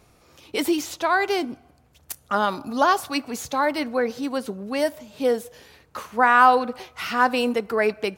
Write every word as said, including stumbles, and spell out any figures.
is he started, um, last week we started where he was with his crowd having the great big